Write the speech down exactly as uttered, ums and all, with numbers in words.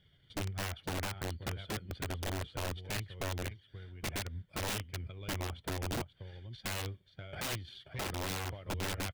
in the past what happened to a certain set of water storage tanks where we, we had a, a leak and lost all of them. So, so he's quite aware of what happened.